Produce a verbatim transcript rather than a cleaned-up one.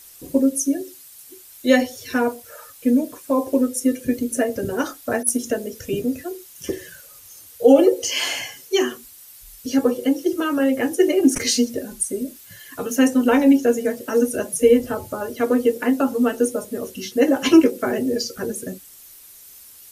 produziert. Ja, ich habe genug vorproduziert für die Zeit danach, weil ich dann nicht reden kann. Und ja, ich habe euch endlich mal meine ganze Lebensgeschichte erzählt. Aber das heißt noch lange nicht, dass ich euch alles erzählt habe, weil ich habe euch jetzt einfach nur mal das, was mir auf die Schnelle eingefallen ist, alles erzählt.